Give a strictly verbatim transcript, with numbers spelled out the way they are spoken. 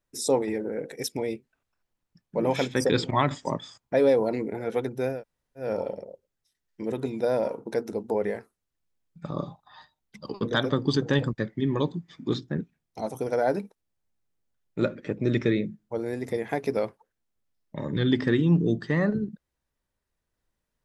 الصاوي آه، اسمه ايه؟ ولا هو مش خالد فاكر الصاوي؟ اسمه، عارفه عارفه. ايوه ايوه، انا أنا الراجل ده آه، الراجل ده بجد جبار يعني. اه. وانت عارف بجد الجزء التاني كان كانت مين مراته في الجزء التاني؟ اعتقد غادة عادل لا، كانت نيللي كريم. ولا نيللي كريم، حاجه كده اه. آه، نيللي كريم، وكان